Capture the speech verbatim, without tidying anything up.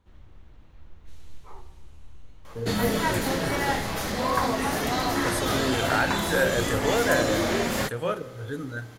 É terror? É terror? Imagino, né?